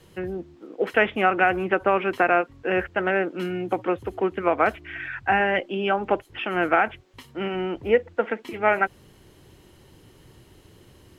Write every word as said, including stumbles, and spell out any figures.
ówcześni organizatorzy teraz chcemy po prostu kultywować i ją podtrzymywać. Jest to festiwal, na